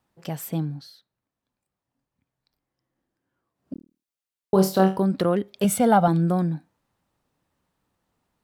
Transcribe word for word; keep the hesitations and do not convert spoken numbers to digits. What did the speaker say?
que hacemos. Opuesto al control es el abandono.